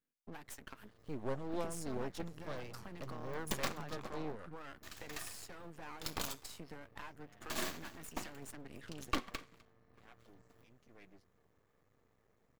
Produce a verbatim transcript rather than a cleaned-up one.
lexicon. He went along the open plain and there met the bear. Work that is so valuable to the average person, not necessarily somebody who's